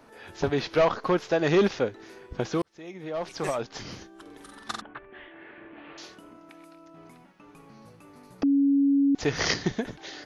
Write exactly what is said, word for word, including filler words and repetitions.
So, ich brauche kurz deine Hilfe. Versuch sie irgendwie aufzuhalten.